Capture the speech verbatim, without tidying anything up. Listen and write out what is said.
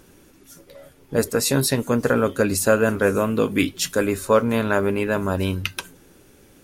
La estación se encuentra localizada en Redondo Beach, California en la Avenida Marin.